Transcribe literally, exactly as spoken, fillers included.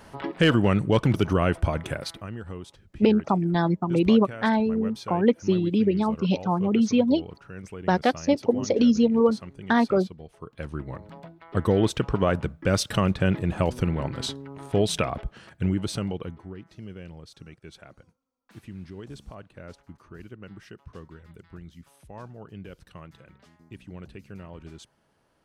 Hey everyone, welcome to the Drive podcast. I'm your host. Bên phòng nào thì phòng đấy đi, hoặc ai có lịch gì đi với nhau thì hẹn hò nhau đi riêng ấy. Và các sếp cũng sẽ đi riêng luôn. Ai có... Our goal is to provide the best content in health and wellness. Full stop. And we've assembled a great team of analysts to make this happen. If you enjoy this podcast, we've created a membership program that brings you far more in-depth content if you want to take your knowledge of this